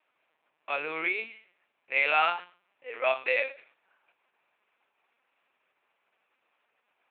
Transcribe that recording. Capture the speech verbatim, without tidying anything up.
Alluri, Neila, and Ramdev.